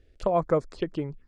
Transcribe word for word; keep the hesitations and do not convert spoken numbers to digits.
talk of kicking